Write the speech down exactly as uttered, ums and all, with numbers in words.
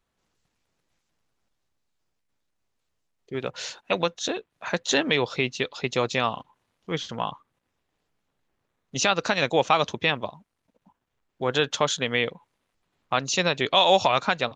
对的。哎，我这还真没有黑椒黑椒酱，为什么？你下次看见了给我发个图片吧，我这超市里没有。啊，你现在就哦，我好像看见了。